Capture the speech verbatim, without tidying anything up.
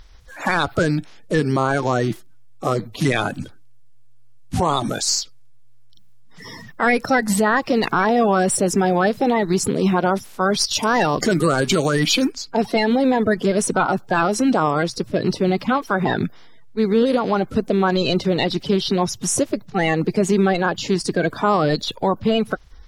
happen in my life again. Promise. All right, Clark. Zach in Iowa says, my wife and I recently had our first child. Congratulations. A family member gave us about one thousand dollars to put into an account for him. We really don't want to put the money into an educational specific plan because he might not choose to go to college or paying for